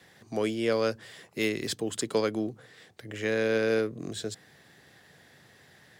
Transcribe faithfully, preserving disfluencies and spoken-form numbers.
mojí, ale i, i spousty kolegů. Takže myslím,